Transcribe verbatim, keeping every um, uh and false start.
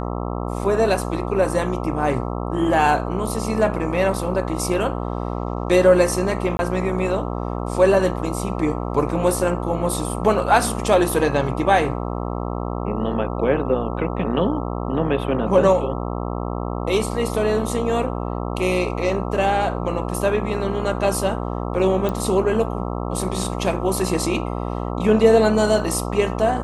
fue de las películas de Amityville. La, no sé si es la primera o segunda que hicieron, pero la escena que más me dio miedo fue la del principio, porque muestran cómo se... Bueno, ¿has escuchado la historia de Amityville? No me acuerdo, creo que no, no me suena bueno, tanto. Es la historia de un señor que entra, bueno, que está viviendo en una casa, pero de momento se vuelve loco, o se empieza a escuchar voces y así, y un día de la nada despierta